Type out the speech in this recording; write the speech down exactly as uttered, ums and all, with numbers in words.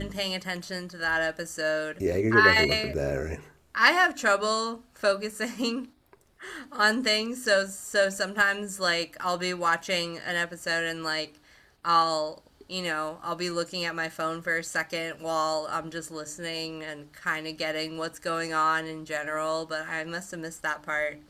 been paying attention to that episode. Yeah, you can go back I, and look at that, right? I have trouble focusing on things, so so sometimes, like, I'll be watching an episode and, like, I'll, you know, I'll be looking at my phone for a second while I'm just listening and kind of getting what's going on in general, but I must have missed that part.